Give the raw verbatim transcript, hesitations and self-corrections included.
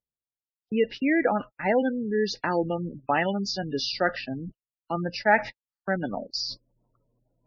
He appeared on Islander's album Violence and Destruction on the track Criminals.